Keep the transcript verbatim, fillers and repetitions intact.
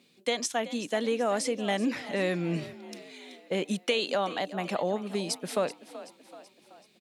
den strategi, der ligger også et eller andet øhm, øh, idé om, at man kan overbevise befolkningen